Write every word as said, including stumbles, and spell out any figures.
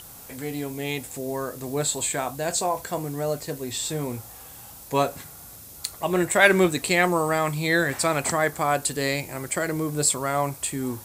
a video made for the whistle shop. That's all coming relatively soon. But I'm going to try to move the camera around here. It's on a tripod today, and I'm going to try to move this around to